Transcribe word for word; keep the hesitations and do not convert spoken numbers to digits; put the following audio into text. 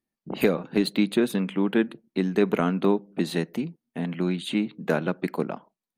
Here, his teachers included Ildebrando Pizzetti and Luigi Dalla Piccola.